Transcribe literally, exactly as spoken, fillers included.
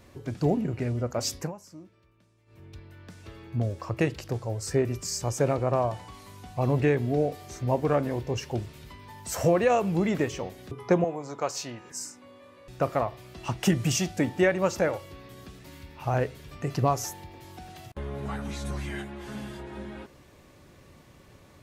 ってどういうゲームだか知ってます？もう駆け引きとかを成立させながらあのゲームをスマブラに落とし込む。そりゃ無理でしょ。とっても難しいです。だからはっきりビシッと言ってやりましたよ。はい、できます。